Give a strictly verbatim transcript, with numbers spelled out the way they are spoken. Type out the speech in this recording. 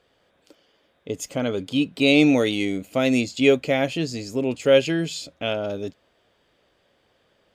It's kind of a geek game where you find these geocaches, these little treasures. Uh, the